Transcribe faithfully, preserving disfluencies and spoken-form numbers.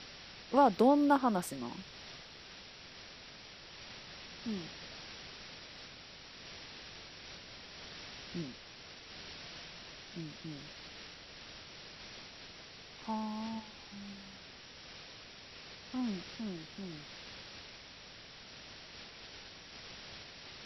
はどんな話なん？うん。うん。うん。うん。はあ。うん。うん。うん。